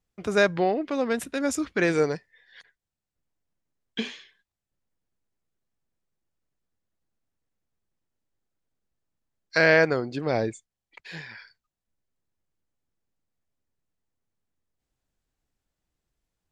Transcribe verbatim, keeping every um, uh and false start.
Mas é bom, pelo menos você teve a surpresa, né? É, não, demais.